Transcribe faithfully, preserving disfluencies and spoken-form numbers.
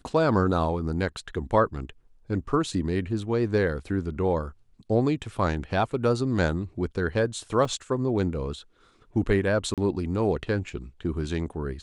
Clamor now in the next compartment, and Percy made his way there through the door, only to find half a dozen men with their heads thrust from the windows, who paid absolutely no attention to his inquiries.